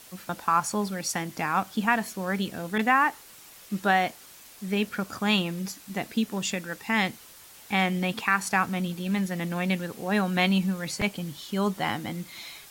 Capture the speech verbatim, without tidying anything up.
apostles were sent out. He had authority over that, but they proclaimed that people should repent, and they cast out many demons and anointed with oil many who were sick and healed them. And